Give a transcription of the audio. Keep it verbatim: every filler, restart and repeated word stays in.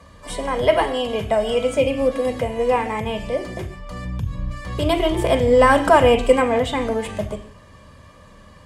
പക്ഷെ നല്ല ഭംഗിയുണ്ട് കേട്ടോ ഈ ഒരു ചെടി പൂത്ത് നിൽക്കുന്നത് കാണാനായിട്ട്. പിന്നെ ഫ്രണ്ട്സ് എല്ലാവർക്കും അറിയായിരിക്കും നമ്മുടെ ശംഖുപുഷ്പത്തിൽ